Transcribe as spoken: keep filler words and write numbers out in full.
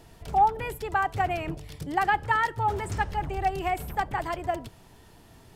कांग्रेस की बात करें, लगातार कांग्रेस टक्कर दे रही है सत्ताधारी दल